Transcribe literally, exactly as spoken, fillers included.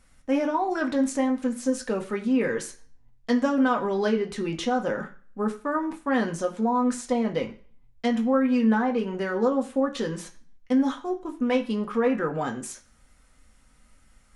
They had all lived in San Francisco for years, and though not related to each other, were firm friends of long standing, and were uniting their little fortunes in the hope of making greater ones.